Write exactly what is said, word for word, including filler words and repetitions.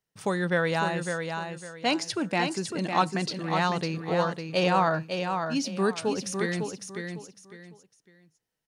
For your very eyes. Your very eyes. Thanks to advances, Thanks to advances in augmented in reality, reality or A R, A R, these virtual, these experience, virtual experience, experience